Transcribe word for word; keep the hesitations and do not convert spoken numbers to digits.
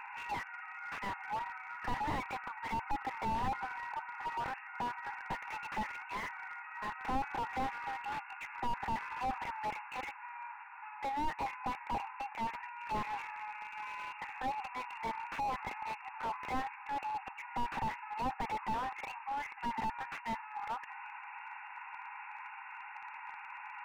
Namun, karena ada beberapa kendala untuk mengurus waktu aktivitasnya, maka program studi digital kelasnya bermerger dengan S T K I P Galus sesuai dengan dinamika yang terjadi program studi digital kelasnya pada tahun seribu sembilan ratus sembilan puluh